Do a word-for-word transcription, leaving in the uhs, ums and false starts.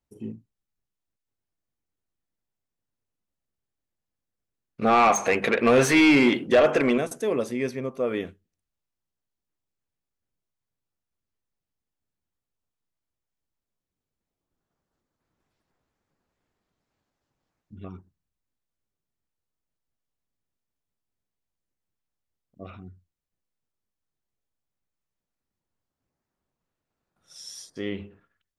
Sí. No, está increíble. No sé si ya la terminaste o la sigues viendo todavía. Ajá, ajá. Sí.